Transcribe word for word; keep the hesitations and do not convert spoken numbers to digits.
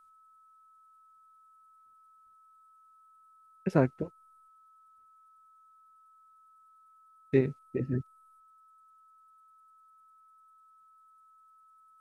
Exacto. Sí, sí, sí.